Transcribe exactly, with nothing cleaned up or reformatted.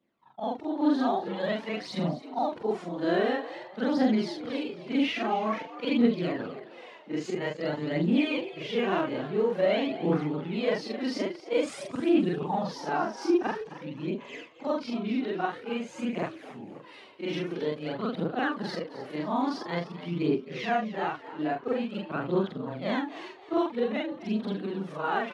en proposant une réflexion en profondeur dans un esprit d'échange et de dialogue. Le sénateur de l'Allier, Gérard Deriot, veille aujourd'hui à ce que cet esprit de grand ça, si particulier, continue de marquer ses carrefours. Et je voudrais dire d'autre part que cette conférence, intitulée « Jeanne d'Arc, la politique par d'autres moyens », porte le même titre que l'ouvrage